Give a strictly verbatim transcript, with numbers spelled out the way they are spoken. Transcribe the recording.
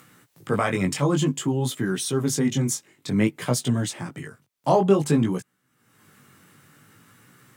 providing intelligent tools for your service agents to make customers happier. All built into a